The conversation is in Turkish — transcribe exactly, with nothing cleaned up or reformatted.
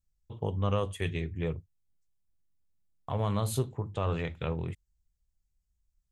onlara atıyor diye biliyorum. Ama nasıl kurtaracaklar bu işi?